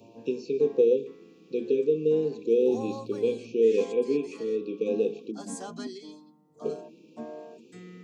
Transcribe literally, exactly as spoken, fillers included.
In Singapore, the government's goal is to make sure that every child develops to